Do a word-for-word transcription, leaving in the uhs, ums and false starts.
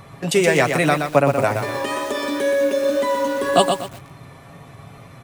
या यात्रेला परंपरा आहे.